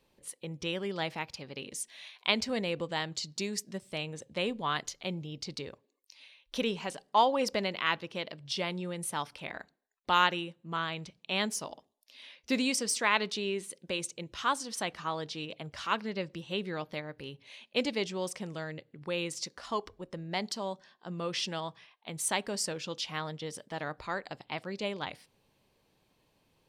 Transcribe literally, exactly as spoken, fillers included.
in daily life activities and to enable them to do the things they want and need to do. Kitty has always been an advocate of genuine self-care, body, mind, and soul. Through the use of strategies based in positive psychology and cognitive behavioral therapy, individuals can learn ways to cope with the mental, emotional, and psychosocial challenges that are a part of everyday life.